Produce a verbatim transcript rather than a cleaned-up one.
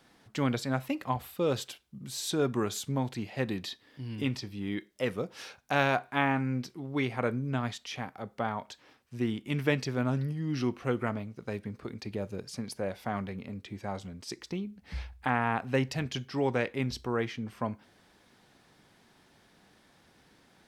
joined us in, I think, our first Cerberus multi-headed mm. interview ever. Uh, and we had a nice chat about the inventive and unusual programming that they've been putting together since their founding in two thousand sixteen. Uh, they tend to draw their inspiration from